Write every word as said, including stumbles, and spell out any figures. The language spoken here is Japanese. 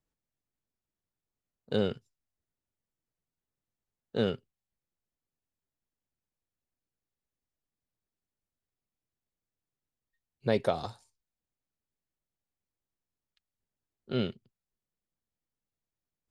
うん、うん、ないか。うん。